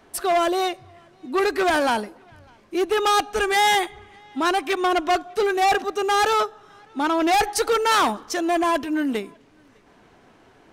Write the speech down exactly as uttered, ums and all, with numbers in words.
తీసుకోవాలి, గుడికి వెళ్ళాలి. ఇది మాత్రమే మనకి మన భక్తులు నేర్పుతున్నారు, మనం నేర్చుకున్నాం చిన్ననాటి నుండి.